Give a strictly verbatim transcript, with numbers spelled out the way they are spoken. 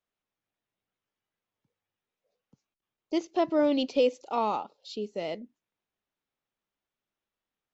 "This pepperoni tastes off," she said.